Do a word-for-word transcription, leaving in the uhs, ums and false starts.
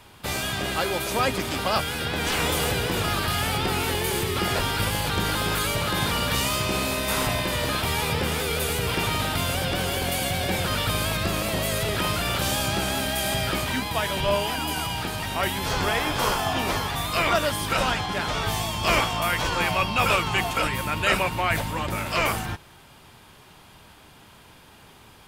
I will try to keep up. You fight alone? Are you brave or fool? Let us find out. I claim another victory in the name of my brother.